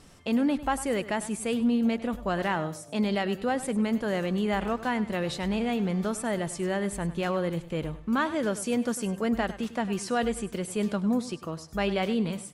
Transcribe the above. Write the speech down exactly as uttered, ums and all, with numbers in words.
en un espacio de casi seis mil metros cuadrados, en el habitual segmento de Avenida Roca entre Avellaneda y Mendoza de la ciudad de Santiago del Estero. Más de doscientos cincuenta artistas visuales y trescientos músicos, bailarines,